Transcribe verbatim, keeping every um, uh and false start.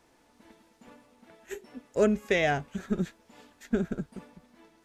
Unfair.